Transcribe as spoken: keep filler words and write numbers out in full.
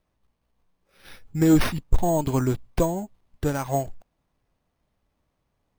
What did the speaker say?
mais aussi prendre le temps de la rencontre.